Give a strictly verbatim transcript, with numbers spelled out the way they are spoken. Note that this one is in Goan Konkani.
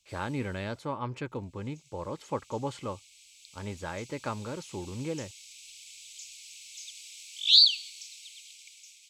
ह्या निर्णयाचो आमच्या कंपनीक बरोच फटको बसलो आनी जायते कामगार सोडून गेले.